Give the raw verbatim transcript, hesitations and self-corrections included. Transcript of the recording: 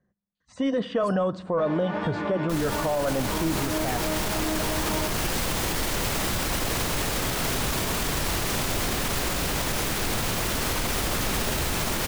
See the show notes for a link to schedule your call and include your password.